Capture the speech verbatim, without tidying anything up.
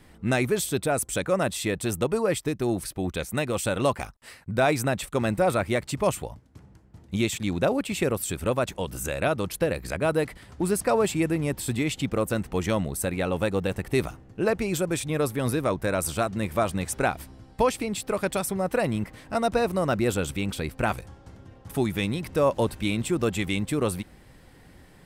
Najwyższy czas przekonać się, czy zdobyłeś tytuł współczesnego Sherlocka. Daj znać w komentarzach, jak ci poszło. Jeśli udało ci się rozszyfrować od zera do czterech zagadek, uzyskałeś jedynie trzydzieści procent poziomu serialowego detektywa. Lepiej, żebyś nie rozwiązywał teraz żadnych ważnych spraw. Poświęć trochę czasu na trening, a na pewno nabierzesz większej wprawy. Twój wynik to od pięciu do dziewięciu rozwi...